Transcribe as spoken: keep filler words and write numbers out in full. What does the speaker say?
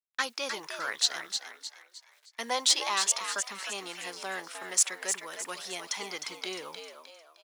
I did encourage him. And then she asked if her companion had learned from Mister Goodwood what he intended to do.